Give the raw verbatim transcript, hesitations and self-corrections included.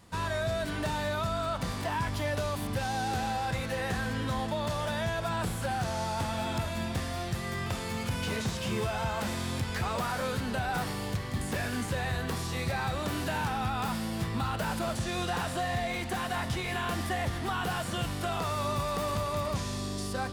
あるんだよ。だけど二人で登ればさ、景色は変わるんだ。全然違うんだ。まだ途中だぜ、いただきなんてまだずっと